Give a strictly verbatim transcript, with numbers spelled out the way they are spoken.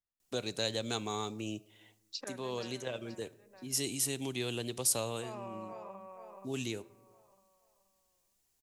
perrita, ella me amaba a mí, tipo, Cholina. literalmente. Y se, y se murió el año pasado en Oh, julio.